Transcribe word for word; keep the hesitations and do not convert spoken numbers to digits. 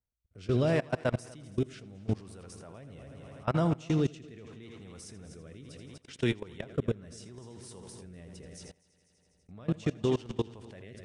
Желая отомстить бывшему мужу за расставание, она учила четырехлетнего сына говорить, что его якобы насиловал собственный отец. Мальчик должен был повторять